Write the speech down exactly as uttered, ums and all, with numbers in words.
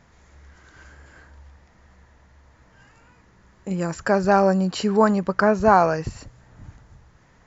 я сказала ничего не показалось